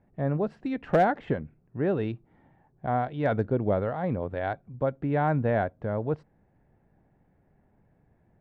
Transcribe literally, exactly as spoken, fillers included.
And what's the attraction, really? Uh, yeah, the good weather, I know that. But beyond that, uh, what's